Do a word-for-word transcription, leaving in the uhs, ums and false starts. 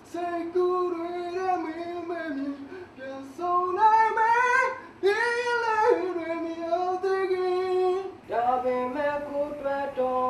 在孤獨的明媚面，別送來美，一淚對面有對鏡，